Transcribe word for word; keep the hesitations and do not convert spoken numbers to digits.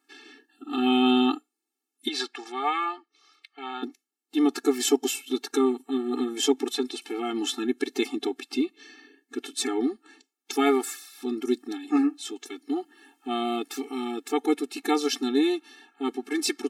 А, и за това а, има такъв висок, такъв, а, висок процент успеваемост, нали, при техните опити като цяло. Това е в Android, нали, mm-hmm. съответно. А, това, това, което ти казваш, нали, по принцип